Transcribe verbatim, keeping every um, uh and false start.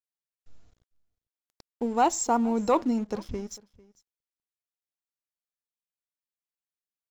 У вас самый удобный интерфейс